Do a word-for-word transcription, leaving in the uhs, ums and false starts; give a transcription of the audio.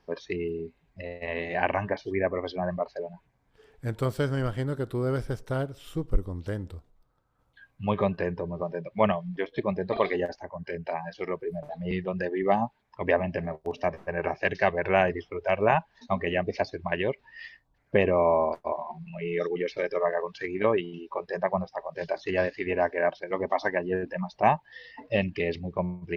ver si eh, arranca su vida profesional en Barcelona. Entonces me imagino que tú debes estar súper contento. Muy contento, muy contento. Bueno, yo estoy contento porque ella está contenta, eso es lo primero. A mí donde viva, obviamente me gusta tenerla cerca, verla y disfrutarla, aunque ya empieza a ser mayor, pero muy orgulloso de todo lo que ha conseguido y contenta cuando está contenta. Si ella decidiera quedarse, lo que pasa que allí el tema está en que es muy complicado